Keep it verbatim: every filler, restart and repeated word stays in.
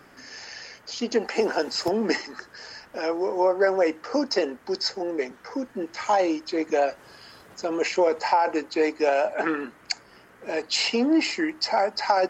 习近平很聪明，呃，我我认为 Putin 不聪明 ，Putin 太这个怎么说，他的这个嗯呃情绪，他他